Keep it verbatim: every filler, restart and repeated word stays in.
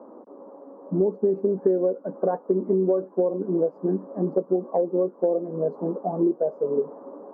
Most nations favor attracting inward foreign investment and support outward foreign investment only passively.